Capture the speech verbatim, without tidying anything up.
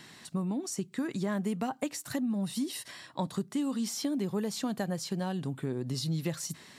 ce moment, c'est qu'il y a un débat extrêmement vif entre théoriciens des relations internationales, donc euh, des universités